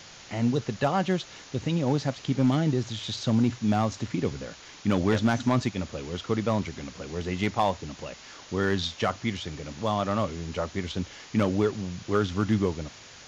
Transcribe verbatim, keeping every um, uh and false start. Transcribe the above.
And with the Dodgers, the thing you always have to keep in mind is there's just so many mouths to feed over there. You know, where's Max Muncy going to play? Where's Cody Bellinger going to play? Where's A J Pollock going to play? Where's Jock Peterson going to? Well, I don't know. Even Jock Peterson. You know, where where's Verdugo going to